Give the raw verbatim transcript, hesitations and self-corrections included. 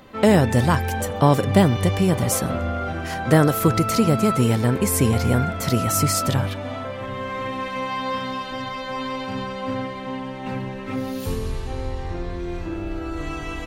Ödelagt av Bente Pedersen. Den fyrtiotredje delen i serien Tre systrar.